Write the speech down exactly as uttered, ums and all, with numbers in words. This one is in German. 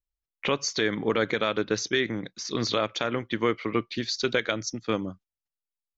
Trotzdem oder gerade deswegen ist unsere Abteilung die wohl produktivste der ganzen Firma.